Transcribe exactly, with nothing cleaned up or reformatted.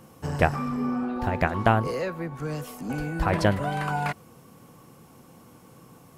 㗎，太簡單，太真。